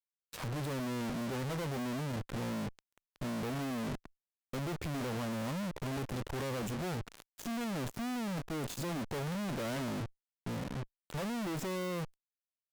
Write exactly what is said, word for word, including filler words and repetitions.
자기 전에 일을 하다 보면은 그런 너무 엔도핀이라고 하는 그런 것들이 돌아가지고 수면에, 수면에 또 지장이 있다고 합니다. 네. 저는 요새